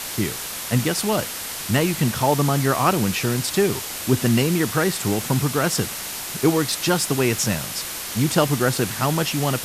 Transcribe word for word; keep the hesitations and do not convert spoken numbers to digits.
Phew. And guess what? Now you can call them on your auto insurance too with the Name Your Price tool from Progressive. It works just the way it sounds. You tell Progressive how much you want to